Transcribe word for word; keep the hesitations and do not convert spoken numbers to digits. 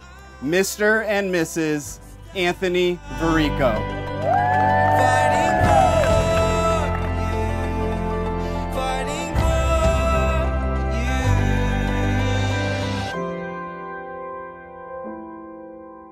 Mister and Missus Anthony Varico.